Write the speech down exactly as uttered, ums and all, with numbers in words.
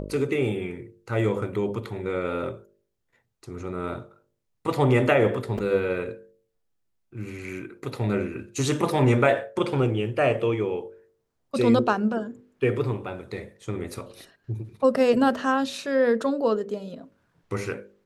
这个电影它有很多不同的，怎么说呢？不同年代有不同的日，不同的日，就是不同年代不同的年代都有不同的这一版本。对不同的版本。对，说的没错。OK，那它是中国的电影，不是。